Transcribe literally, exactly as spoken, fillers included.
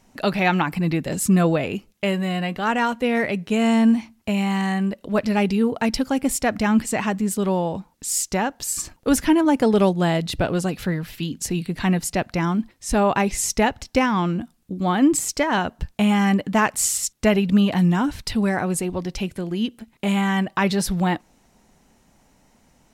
okay, I'm not going to do this. No way. And then I got out there again. And what did I do? I took like a step down because it had these little steps. It was kind of like a little ledge, but it was like for your feet. So you could kind of step down. So I stepped down one step and that steadied me enough to where I was able to take the leap. And I just went